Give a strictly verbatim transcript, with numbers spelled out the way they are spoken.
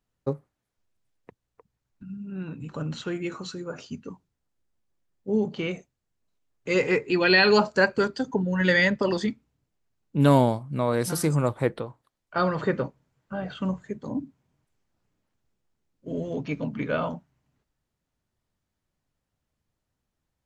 Mm, y cuando soy viejo soy bajito. Uh, ¿qué? Eh, eh, igual es algo abstracto esto, es como un elemento, algo así. No, no, eso sí es un objeto. Ah, un objeto. Ah, es un objeto. Uh, qué complicado.